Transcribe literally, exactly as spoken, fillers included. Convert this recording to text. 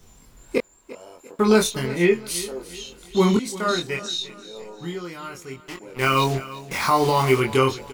Yeah, for listening, it's when we started this, really honestly didn't know how long it would go.